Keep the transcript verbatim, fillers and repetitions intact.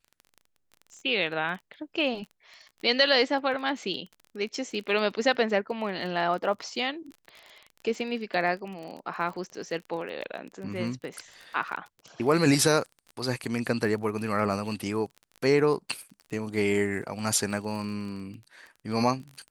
Sí, ¿verdad? Creo que viéndolo de esa forma, sí. De hecho, sí, pero me puse a pensar como en, en la otra opción, qué significará como, ajá, justo ser pobre, ¿verdad? Entonces, Ujú. pues, ajá. Igual, Melissa, vos sabes que me encantaría poder continuar hablando contigo, pero tengo que ir a una cena con mi mamá.